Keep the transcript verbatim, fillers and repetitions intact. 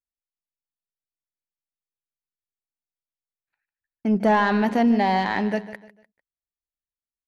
انت عامة عندك